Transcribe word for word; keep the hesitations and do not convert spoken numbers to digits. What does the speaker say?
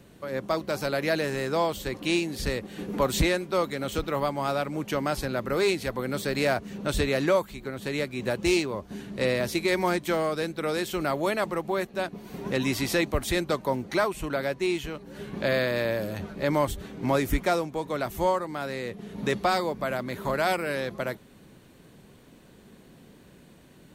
Eh, pautas salariales de doce, quince por ciento que nosotros vamos a dar mucho más en la provincia, porque no sería, no sería lógico, no sería equitativo. Eh, así que hemos hecho dentro de eso una buena propuesta, el dieciséis por ciento con cláusula gatillo. Eh, hemos modificado un poco la forma de, de pago para mejorar, eh, para